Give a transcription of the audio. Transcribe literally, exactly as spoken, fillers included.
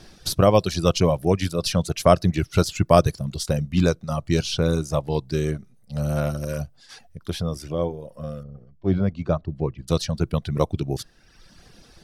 Sprawa to się zaczęła w Łodzi w dwa tysiące czwartym, gdzie przez przypadek tam dostałem bilet na pierwsze zawody, e, jak to się nazywało, e, Pojedynek Gigantów w Łodzi. W dwa tysiące piątym roku to było